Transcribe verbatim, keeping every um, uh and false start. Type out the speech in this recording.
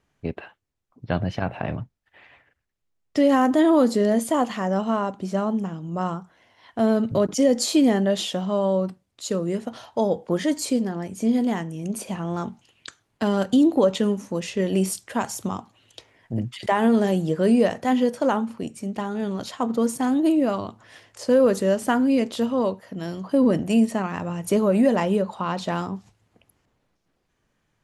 给他让他下台吗？对呀，但是我觉得下台的话比较难吧。嗯，我记得去年的时候，九月份，哦，不是去年了，已经是两年前了。呃，英国政府是 Liz Truss 嘛，嗯只担任了一个月，但是特朗普已经担任了差不多三个月了，所以我觉得三个月之后可能会稳定下来吧，结果越来越夸张。